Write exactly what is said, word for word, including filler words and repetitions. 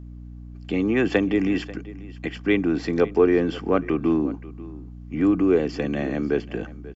Can you Centralese explain to the Singaporeans what to do you do as an ambassador?